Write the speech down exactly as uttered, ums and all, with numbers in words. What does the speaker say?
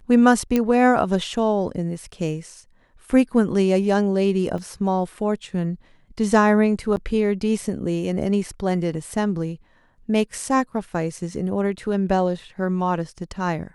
We must beware of a shoal in this case, frequently a young lady of small fortune, desiring to appear decently in any splendid assembly, makes sacrifices in order to embellish her modest attire.